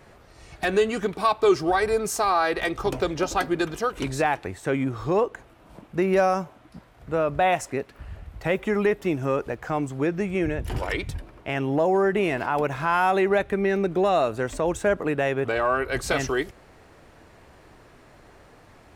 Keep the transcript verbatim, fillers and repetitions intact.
And then you can pop those right inside and cook them just like we did the turkey. Exactly. So you hook the, uh, the basket, take your lifting hook that comes with the unit. Right. And lower it in. I would highly recommend the gloves. They're sold separately, David. They are an accessory. And